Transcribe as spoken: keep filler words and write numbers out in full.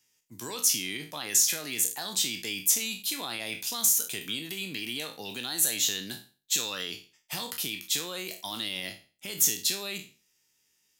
Brought to you by Australia's L G B T Q I A plus community media organisation, Joy. Help keep Joy on air. Head to joy